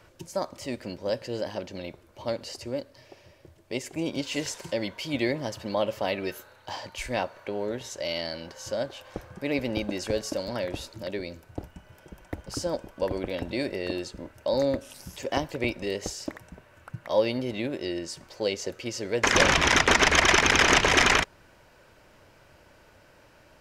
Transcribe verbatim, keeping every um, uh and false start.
It's not too complex, it doesn't have too many parts to it. Basically, it's just a repeater that's been modified with uh, trapdoors and such. We don't even need these redstone wires, now do we? So, what we're going to do is, all, to activate this, all you need to do is place a piece of redstone